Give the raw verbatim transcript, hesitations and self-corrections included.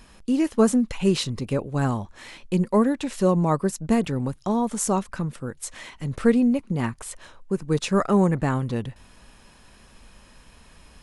Edith was impatient to get well, in order to fill Margaret's bedroom with all the soft comforts and pretty knickknacks with which her own abounded.